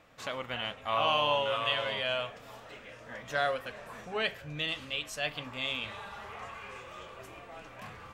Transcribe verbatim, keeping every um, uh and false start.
That would have been it. Oh, oh no. There we go. Jar with a quick minute and eight second game.